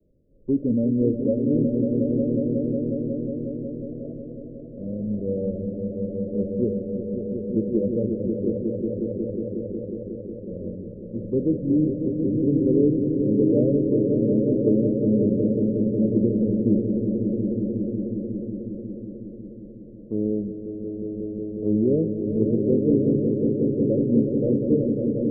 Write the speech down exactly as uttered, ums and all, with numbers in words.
We can only say and it's better to use the words in the life so a year is a better